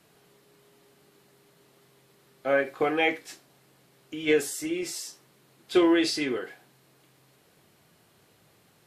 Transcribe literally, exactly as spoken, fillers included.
I connect E S Cs to receiver.